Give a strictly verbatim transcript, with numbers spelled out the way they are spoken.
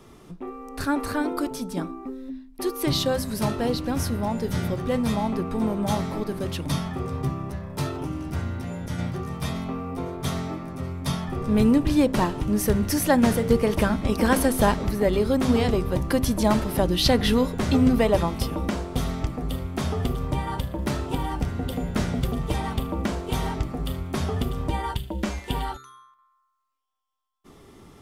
Train-train quotidien. Toutes ces choses vous empêchent bien souvent de vivre pleinement de bons moments au cours de votre journée. Mais n'oubliez pas, nous sommes tous la noisette de quelqu'un et grâce à ça, vous allez renouer avec votre quotidien pour faire de chaque jour une nouvelle aventure.